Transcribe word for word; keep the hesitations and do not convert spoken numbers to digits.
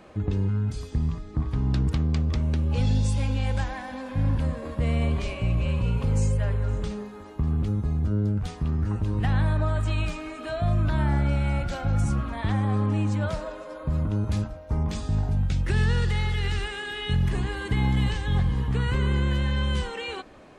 인생의 반은 그대에게 있어요. 나머지도 나의 것은 아니죠. 그대를 그대를 그리워